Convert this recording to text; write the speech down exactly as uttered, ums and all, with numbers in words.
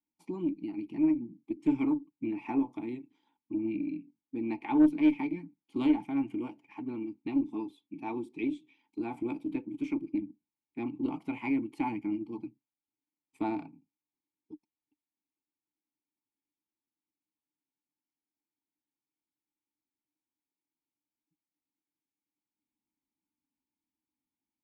أصلًا يعني كأنك بتهرب من الحياة الواقعية، من بإنك عاوز أي حاجة تضيّع فعلًا في الوقت لحد لمّا تنام وخلاص، أنت عاوز تعيش تضيّع في الوقت وتاكل وتشرب وتنام، فاهم؟ وده أكتر حاجة بتساعدك على الموضوع ده. ف